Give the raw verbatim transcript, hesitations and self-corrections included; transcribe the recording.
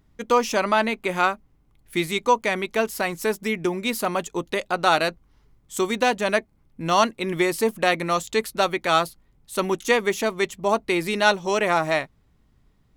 ਆਸ਼ੂਤੋਸ਼ ਸ਼ਰਮਾ ਨੇ ਕਿਹਾ, ਫਿਜ਼ੀਕੋ chemical sciences ਦੀ ਡੂੰਘੀ ਸਮਝ ਉੱਤੇ ਆਧਾਰਤ, ਸੁਵਿਧਾਜਨਕ ਨਾਨ ਇਨਵੇਸਿਵ ਡਾਇਗਨੌਸਟਿਕਸ ਦਾ ਵਿਕਾਸ ਸਮੁੱਚੇ ਵਿਸ਼ਵ ਵਿੱਚ ਬਹੁਤ ਤੇਜ਼ੀ ਨਾਲ ਹੋ ਰਿਹਾ ਹੈ।